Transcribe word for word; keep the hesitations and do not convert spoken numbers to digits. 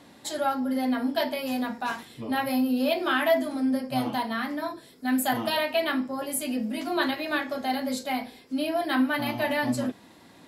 ಶುರು ಆಗ್ಬಿಟ್ಟಿದೆ ನಮ್ ಕತೆ ಏನಪ್ಪ, ನಾವ್ ಏನ್ ಮಾಡೋದು ಮುಂದಕ್ಕೆ ಅಂತ ನಾನು ನಮ್ ಸರ್ಕಾರಕ್ಕೆ ನಮ್ ಪೊಲೀಸಿಗೆ ಇಬ್ರಿಗೂ ಮನವಿ ಮಾಡ್ಕೋತಾ ಇರೋದಿಷ್ಟೇ, ನೀವು ನಮ್ ಮನೆ ಕಡೆ ಒಂಚೂರು